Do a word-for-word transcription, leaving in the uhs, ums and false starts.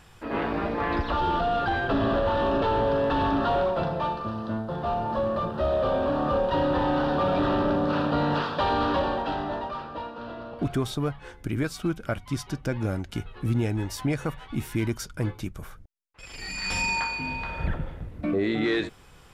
Утесова приветствуют артисты Таганки Вениамин Смехов и Феликс Антипов. И есть